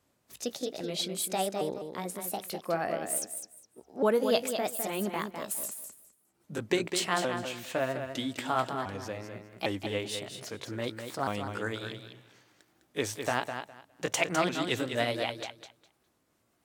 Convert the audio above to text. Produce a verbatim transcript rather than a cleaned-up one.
to keep emissions stable as the sector grows. What are the experts saying about this? The big challenge for decarbonising aviation, so to make flying green, is that the technology isn't there yet.